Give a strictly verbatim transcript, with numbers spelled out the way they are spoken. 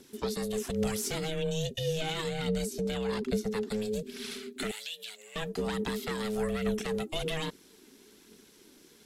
L'agence de football s'est réunie hier et a décidé, on l'a appris cet après-midi, que la Ligue ne pourra pas faire évoluer le club au-delà